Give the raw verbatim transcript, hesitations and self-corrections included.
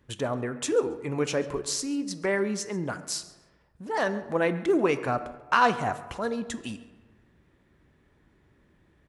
There's down there too, in which I put seeds, berries, and nuts. Then, when I do wake up, I have plenty to eat.